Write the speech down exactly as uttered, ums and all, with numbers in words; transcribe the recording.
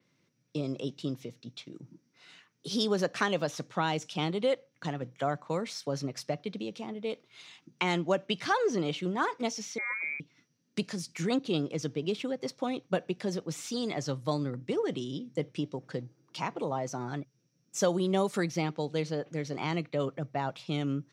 in eighteen fifty-two. He was a kind of a surprise candidate, kind of a dark horse, wasn't expected to be a candidate. And what becomes an issue, not necessarily because drinking is a big issue at this point, but because it was seen as a vulnerability that people could capitalize on. So we know, for example, there's a there's an anecdote about him